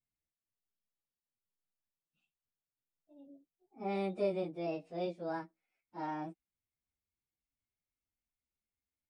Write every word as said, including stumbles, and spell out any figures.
嗯，对对对，所以说，呃，